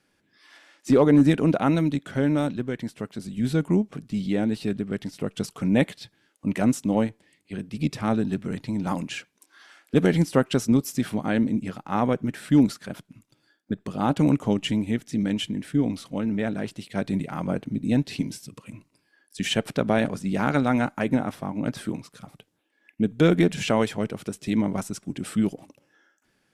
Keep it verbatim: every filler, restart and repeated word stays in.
Sie organisiert unter anderem die Kölner Liberating Structures User Group, die jährliche Liberating Structures Connect und ganz neu ihre digitale Liberating Lounge. Liberating Structures nutzt sie vor allem in ihrer Arbeit mit Führungskräften. Mit Beratung und Coaching hilft sie Menschen in Führungsrollen, mehr Leichtigkeit in die Arbeit mit ihren Teams zu bringen. Sie schöpft dabei aus jahrelanger eigener Erfahrung als Führungskraft. Mit Birgit schaue ich heute auf das Thema, was ist gute Führung?